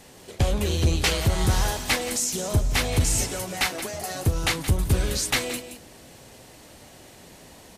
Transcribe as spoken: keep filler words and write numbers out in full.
Wherever my place, your place, it don't matter wherever. From first date.